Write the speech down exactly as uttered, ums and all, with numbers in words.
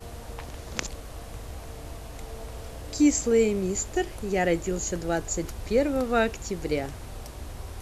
кислое мистер я родился двадцать первого октября